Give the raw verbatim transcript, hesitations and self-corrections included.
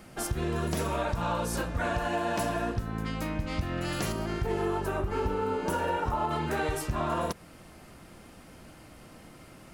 Build your house of bread. Build a room where hungers come.